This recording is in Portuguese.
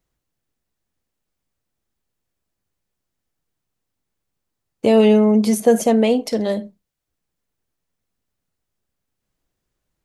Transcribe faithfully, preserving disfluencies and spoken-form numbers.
Deu um distanciamento, né?